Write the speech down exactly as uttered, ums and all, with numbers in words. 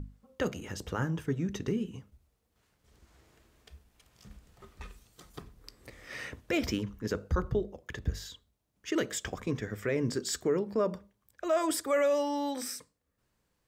Dougie has planned for you today. Betty is a purple octopus. She likes talking to her friends at Squirrel Club. Hello, squirrels!